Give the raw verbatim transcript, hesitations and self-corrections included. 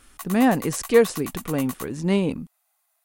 The man is scarcely to blame for his name.